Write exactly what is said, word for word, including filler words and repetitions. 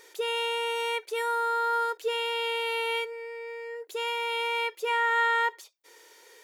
偏偏偏偏偏